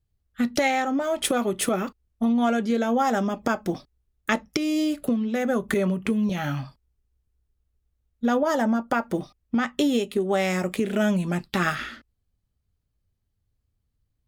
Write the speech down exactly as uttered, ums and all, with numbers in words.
Atero ma ocwak ocwak ongolo dye lawala ma papo atir kun lebe okemo tung nyango. Lawala ma papo ma iye kiwero ki rangi matar.